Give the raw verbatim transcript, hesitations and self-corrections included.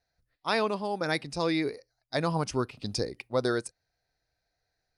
I own a home, and I can tell you, I know how much work it can take, whether it's